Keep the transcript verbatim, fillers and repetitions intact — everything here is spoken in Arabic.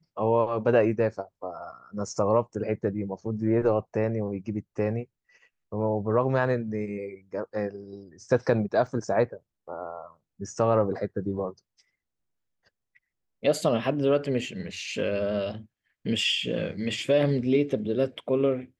هو بدأ يدافع، فأنا استغربت الحتة دي، المفروض يضغط تاني ويجيب التاني. وبالرغم يعني إن جا- الاستاد كان متقفل ساعتها، فنستغرب الحتة دي برضه. يا اسطى انا لحد دلوقتي مش مش آه، مش آه، مش فاهم ليه تبديلات كولر